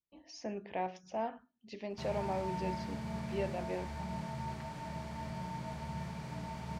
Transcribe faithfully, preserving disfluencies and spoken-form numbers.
Syn krawca, dziewięcioro małych dzieci, bieda wielka.